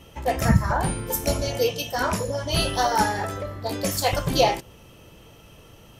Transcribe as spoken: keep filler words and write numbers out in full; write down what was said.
रखा था, जिसमें मेरी बेटी का उन्होंने डेंटल चेकअप किया।